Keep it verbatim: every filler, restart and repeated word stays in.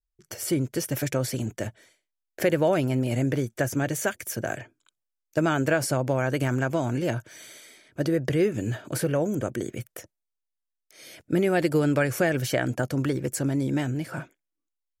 syntes det förstås inte, för det var ingen mer än Brita som hade sagt så där. De andra sa bara det gamla vanliga, men du är brun och så lång du har blivit. Men nu hade Gunborg själv känt att hon blivit som en ny människa.